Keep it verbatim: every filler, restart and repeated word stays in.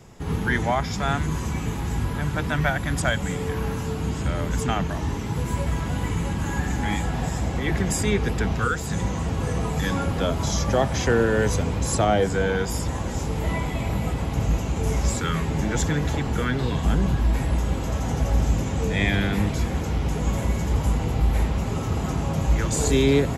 rewash them, and put them back inside me again. So it's not a problem. Right. You can see the diversity in the structures and sizes. So I'm just gonna keep going along. And you'll see